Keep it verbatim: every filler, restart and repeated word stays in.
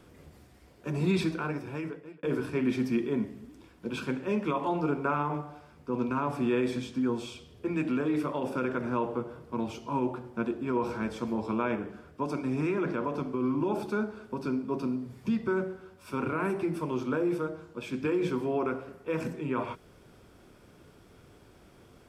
En hier zit eigenlijk het hele evangelie zit hierin. Er is geen enkele andere naam dan de naam van Jezus die ons in dit leven al verder kan helpen, maar ons ook naar de eeuwigheid zou mogen leiden. Wat een heerlijkheid, wat een belofte, wat een, wat een diepe verrijking van ons leven als je deze woorden echt in je hart